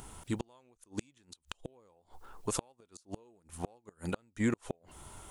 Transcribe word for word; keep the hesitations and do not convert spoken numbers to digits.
You belong with the legions of toil, with all that is low and vulgar and unbeautiful.